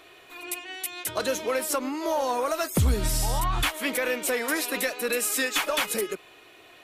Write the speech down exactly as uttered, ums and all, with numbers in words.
I just wanted some more, I'll have a twist. Think I didn't take risks to get to this sitch, don't take the